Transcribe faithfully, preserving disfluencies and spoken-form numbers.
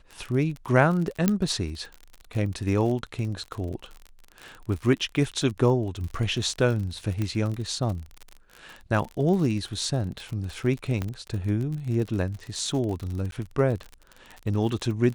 Three grand embassies came to the old king's court, with rich gifts of gold and precious stones for his youngest son. Now all these were sent from the three kings to whom he had lent his sword and loaf of bread, in order to rid